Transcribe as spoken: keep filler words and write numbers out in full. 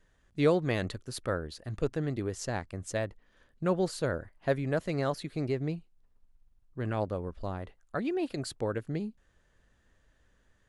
The old man took the spurs and put them into his sack and said, "Noble sir, have you nothing else you can give me?" Rinaldo replied, "Are you making sport of me?"